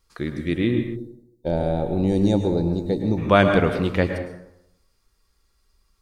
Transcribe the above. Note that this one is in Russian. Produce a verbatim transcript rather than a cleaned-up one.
двери. У нее не было никаких, ну, бамперов никаких.